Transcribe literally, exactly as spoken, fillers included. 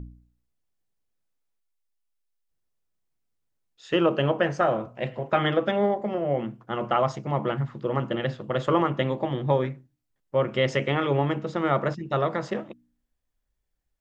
Sí, lo tengo pensado. Es, co- también lo tengo como anotado así como a planes de futuro mantener eso. Por eso lo mantengo como un hobby. Porque sé que en algún momento se me va a presentar la ocasión.